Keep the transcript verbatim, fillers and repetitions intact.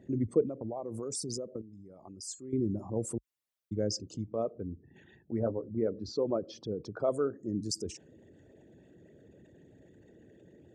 going to be putting up a lot of verses up on the uh, on the screen, and hopefully you guys can keep up. And we have a, we have just so much to, to cover in just a